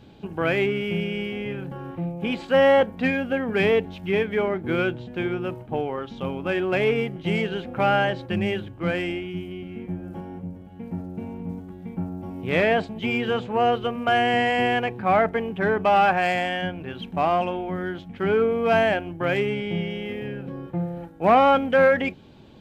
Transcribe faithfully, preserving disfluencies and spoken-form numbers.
Brave, he said to the rich, give your goods to the poor. So they laid Jesus Christ in his grave. Yes, Jesus was a man, a carpenter by hand, his followers true and brave. One dirty